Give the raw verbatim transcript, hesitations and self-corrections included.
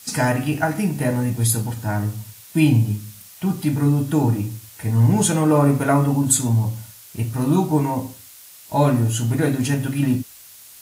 scarichi all'interno di questo portale. Quindi tutti i produttori che non usano l'olio per l'autoconsumo e producono olio superiore ai duecento chili